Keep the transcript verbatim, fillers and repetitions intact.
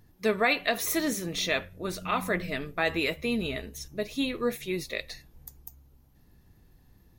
The right of citizenship was offered him by the Athenians, but he refused it.